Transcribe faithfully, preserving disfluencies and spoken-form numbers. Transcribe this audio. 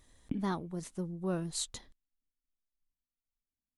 That was the worst.